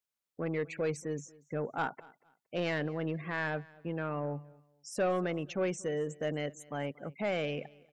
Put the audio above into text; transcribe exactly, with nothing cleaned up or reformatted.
when your choices go up. And when you have, you know, so many choices, then it's like, okay,